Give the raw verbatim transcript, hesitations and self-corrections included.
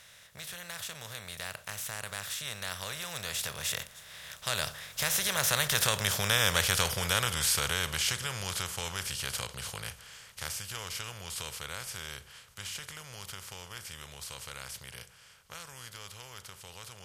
میتونه نقش مهمی در اثر بخشی نهایی اون داشته باشه. حالا کسی که مثلا کتاب میخونه و کتاب خوندن رو دوست داره به شکل متفاوتی کتاب میخونه. کسی که عاشق مسافرته به شکل متفاوتی به مسافرت میره و رویدادها و اتفاقات